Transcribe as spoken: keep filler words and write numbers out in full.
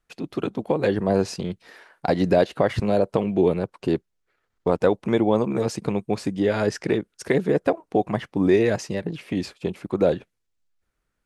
estrutura do colégio, mas assim, a didática eu acho que não era tão boa, né? Porque pô, até o primeiro ano eu me lembro assim que eu não conseguia escrever, escrever até um pouco, mas tipo, ler assim era difícil, tinha dificuldade.